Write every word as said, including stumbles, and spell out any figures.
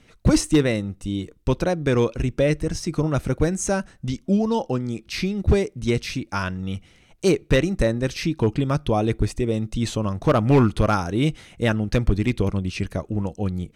Questi eventi potrebbero ripetersi con una frequenza di uno ogni cinque dieci anni. E per intenderci, col clima attuale questi eventi sono ancora molto rari e hanno un tempo di ritorno di circa uno ogni